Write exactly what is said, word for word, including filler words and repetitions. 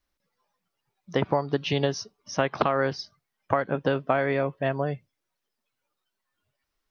They form the genus "Cyclarus", part of the vireo family.